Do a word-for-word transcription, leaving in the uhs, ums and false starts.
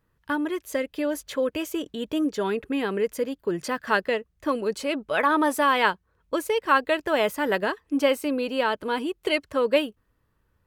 अमृतसर के उस छोटे से ईटिंग जॉइंट में अमृतसरी कुल्चा खाकर तो मुझे बड़ा मज़ा आया। उसे खाकर तो ऐसा लगा जैसे मेरी आत्मा ही तृप्त हो गई।